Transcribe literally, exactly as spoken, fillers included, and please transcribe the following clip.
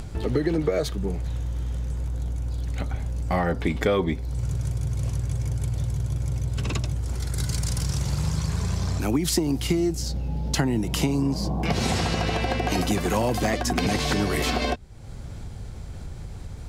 are bigger than basketball. R I P Kobe. Now, we've seen kids turn into kings and give it all back to the next generation.